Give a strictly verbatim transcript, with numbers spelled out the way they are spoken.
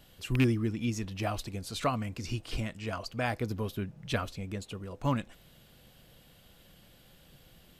It's really, really easy to joust against a straw man because he can't joust back as opposed to jousting against a real opponent.